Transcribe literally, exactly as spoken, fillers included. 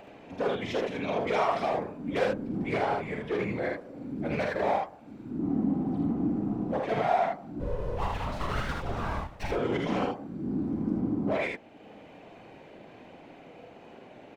بل بشكل أو بآخر يد بهذه الجريمة النكراء. وكما تلوث